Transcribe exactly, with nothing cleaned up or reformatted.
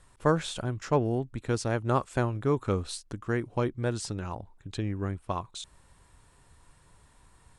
First, I am troubled because I have not found Gokos, the great white medicine owl, continued Running Fox.